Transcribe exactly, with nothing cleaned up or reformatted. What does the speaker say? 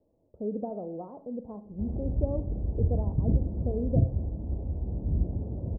prayed about a lot in the past week or so is that I, I just prayed